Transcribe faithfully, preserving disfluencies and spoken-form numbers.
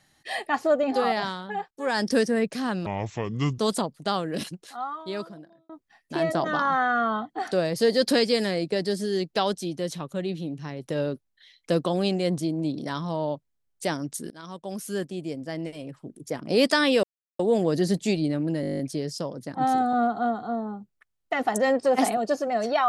他设定好了。对啊，不然推推看嘛，麻烦的都找不到人，哦、也有可能难找吧。对，所以就推荐了一个就是高级的巧克力品牌的的供应链经理，然后这样子，然后公司的地点在内湖，这样。诶，当然也有问我就是距离能不能接受这样子。嗯嗯嗯，但反正这个朋友就是没有要